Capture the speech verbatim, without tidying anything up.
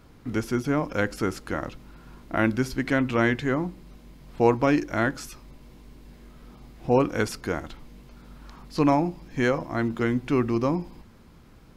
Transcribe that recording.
This is here x square, and this we can write here four by x whole square. So now here I'm going to do the